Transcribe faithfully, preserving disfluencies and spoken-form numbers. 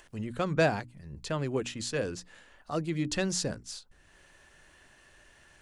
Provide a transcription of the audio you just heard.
When you come back and tell me what she says, I'll give you ten cents.